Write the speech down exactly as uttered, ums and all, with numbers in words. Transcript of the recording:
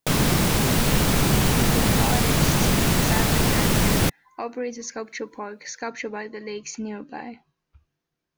operates a sculpture park, Sculpture by the Lakes, nearby.